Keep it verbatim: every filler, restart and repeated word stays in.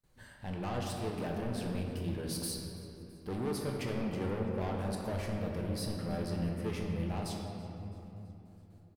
And large-scale gatherings remain key risks. The U S Fed Chairman Jerome Powell has cautioned that the recent rise in inflation may last